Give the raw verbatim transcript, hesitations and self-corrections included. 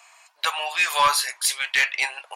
The movie was exhibited in